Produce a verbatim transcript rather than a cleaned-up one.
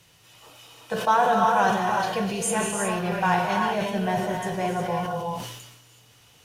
The bottom product can be separated by any of the methods available.